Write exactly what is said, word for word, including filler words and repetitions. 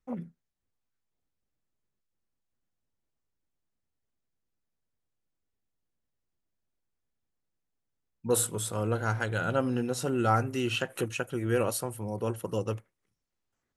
بص بص هقول لك على حاجة. أنا من الناس اللي عندي شك بشكل كبير أصلا في موضوع الفضاء ده.